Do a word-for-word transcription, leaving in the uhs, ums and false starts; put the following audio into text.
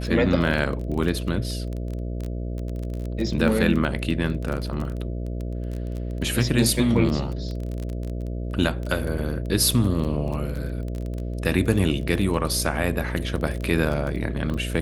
فيلم ويل سميث ده فيلم اكيد انت سمعته، مش فاكر اسمه. لا آه اسمه آه تقريبا الجري ورا السعادة، حاجة شبه كده يعني، انا مش فاكر